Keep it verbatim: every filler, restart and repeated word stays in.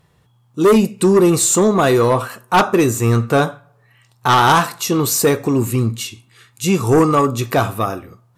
Leitura em Som Maior apresenta A Arte no Século vinte, de Ronald de Carvalho.